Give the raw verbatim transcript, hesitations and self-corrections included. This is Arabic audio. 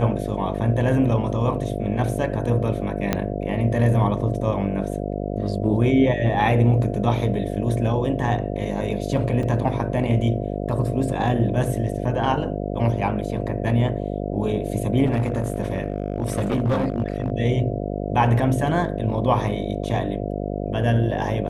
بسرعة، فانت لازم لو ما طورتش من نفسك هتفضل في مكانك. يعني انت لازم على طول تطور من نفسك. مظبوط. وعادي ممكن تضحي بالفلوس لو انت ه- الشركة اللي انت هتروحها التانية دي تاخد فلوس اقل بس الاستفادة اعلى، روح يا عم الشركة التانية، وفي سبيل انك انت تستفاد، وفي سبيل برضه انك انت ايه، بعد كام سنة الموضوع هيتشقلب، بدل هيبقى